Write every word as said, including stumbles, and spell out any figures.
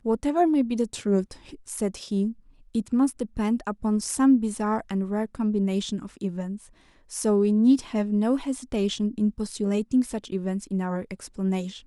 "Whatever may be the truth," said he, "it must depend upon some bizarre and rare combination of events, so we need have no hesitation in postulating such events in our explanation.